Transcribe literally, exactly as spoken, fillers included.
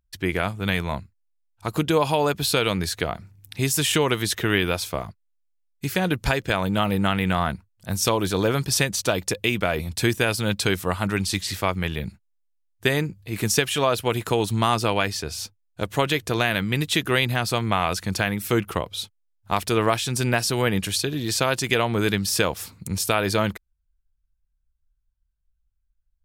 He's bigger than Elon. I could do a whole episode on this guy. Here's the short of his career thus far. He founded PayPal in nineteen ninety-nine and sold his eleven percent stake to eBay in two thousand two for one hundred sixty-five million dollars. Then he conceptualized what he calls Mars Oasis, a project to land a miniature greenhouse on Mars containing food crops. After the Russians and NASA weren't interested, he decided to get on with it himself and start his own